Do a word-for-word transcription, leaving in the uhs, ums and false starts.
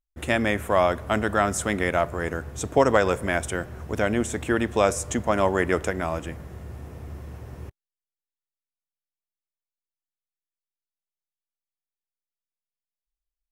Cam A. Frog, underground swing gate operator, supported by LiftMaster, with our new Security Plus two point oh radio technology.